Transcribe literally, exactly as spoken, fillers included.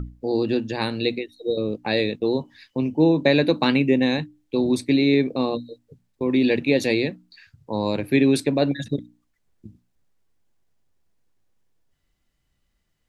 वो जो धान लेके सब आए तो उनको पहले तो पानी देना है। तो उसके लिए अ, थोड़ी लड़कियां चाहिए। और फिर उसके बाद मैं सोच।